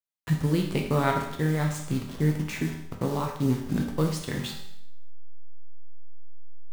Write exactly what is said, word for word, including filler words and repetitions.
I believe they go out of curiosity to hear the truth of the locking up in the cloisters.